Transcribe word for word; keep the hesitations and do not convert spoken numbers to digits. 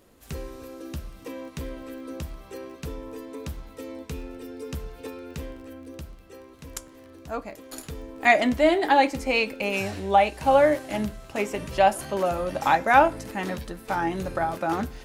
Okay. All right, and then I like to take a light color and place it just below the eyebrow to kind of define the brow bone.